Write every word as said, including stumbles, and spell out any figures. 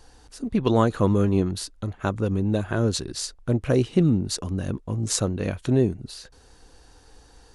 Some people like harmoniums and have them in their houses and play hymns on them on Sunday afternoons.